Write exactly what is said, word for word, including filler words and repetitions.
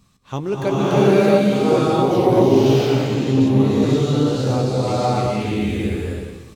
حملہٕ کرنہٕ خٲطرٕ